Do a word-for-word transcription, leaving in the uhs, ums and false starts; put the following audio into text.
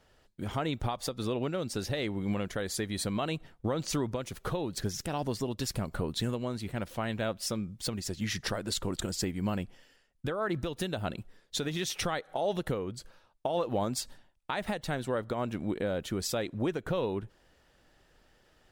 Honey pops up his little window and says, hey, we want to try to save you some money. Runs through a bunch of codes because it's got all those little discount codes. You know, the ones you kind of find out some somebody says, you should try this code. It's going to save you money. They're already built into Honey. So they just try all the codes all at once. I've had times where I've gone to, uh, to a site with a code